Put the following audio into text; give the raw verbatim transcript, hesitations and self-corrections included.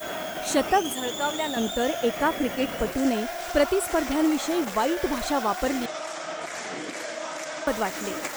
शतक झळकावल्यानंतर एका क्रिकेटपटूने प्रतिस्पर्ध्यांविषयी वाईट भाषा वापरली वाटले.